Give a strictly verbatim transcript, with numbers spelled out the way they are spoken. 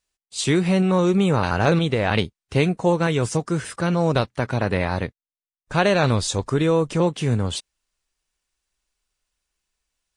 周辺の海は荒海であり、天候が予測不可能だったからである。彼らの食料供給の